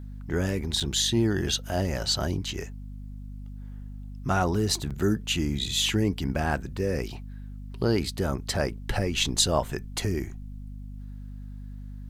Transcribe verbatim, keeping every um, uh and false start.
Dragging some serious ass, ain't you? My list of virtues is shrinking by the day. Please don't take patience off it, too.